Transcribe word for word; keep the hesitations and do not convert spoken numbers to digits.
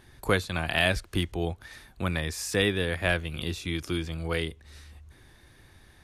question I ask people when they say they're having issues losing weight